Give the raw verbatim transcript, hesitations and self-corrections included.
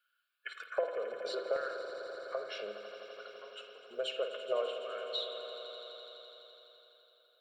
If the problem is a variable function with multiple misrecognized words,